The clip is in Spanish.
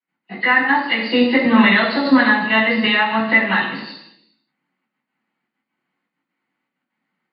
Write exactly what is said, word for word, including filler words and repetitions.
En Canas existen numerosos manantiales de aguas termales.